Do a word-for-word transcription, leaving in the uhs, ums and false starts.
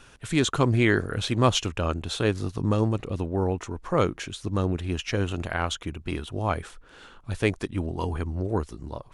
If he has come here, as he must have done, to say that the moment of the world's reproach is the moment he has chosen to ask you to be his wife, I think that you will owe him more than love.